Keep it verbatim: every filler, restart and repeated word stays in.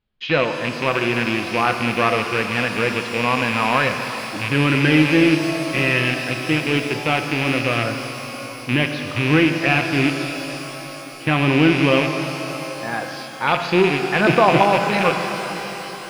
Show and celebrity interviews live from the Grotto with Greg Hanna. Greg, what's going on, man? How are you? Doing amazing, and I can't wait to talk to one of our next great athletes, Kellen Winslow. Yes, absolutely. N F L Hall of Famer